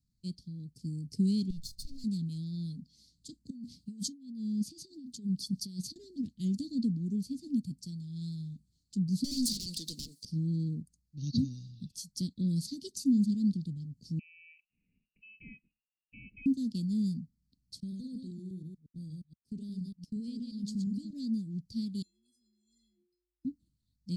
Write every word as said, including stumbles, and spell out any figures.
더 그 교회를 추천하냐면 조금 요즘에는 세상이 좀 진짜 사람을 알다가도 모를 세상이 됐잖아. 좀 무서운 사람들도 많고, 맞아. 어? 진짜 어 사기치는 사람들도 많고. 생각에는 저도 어, 그런 교회라는 종교라는 울타리 어? 내가